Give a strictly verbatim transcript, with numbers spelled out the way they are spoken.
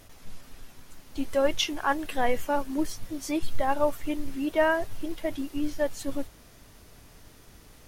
Die deutschen Angreifer mussten sich daraufhin wieder hinter die Isar zurückziehen.